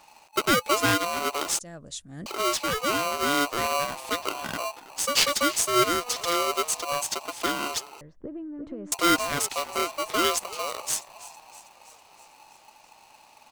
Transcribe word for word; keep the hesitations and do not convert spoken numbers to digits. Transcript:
establishment, leaving them to establish.